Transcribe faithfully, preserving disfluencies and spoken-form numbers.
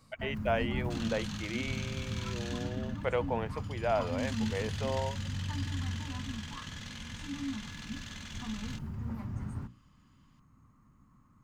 Ahí está ahí un daiquiri, un- pero con eso cuidado, ¿eh? Porque eso,